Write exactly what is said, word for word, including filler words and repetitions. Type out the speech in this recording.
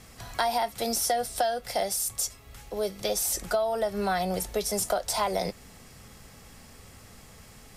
I have been so focused with this goal of mine with Britain's Got Talent